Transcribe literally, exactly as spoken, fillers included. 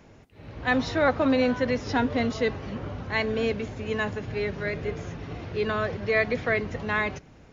I'm sure coming into this championship, I may be seen as a favorite. It's, you know, there are different narratives.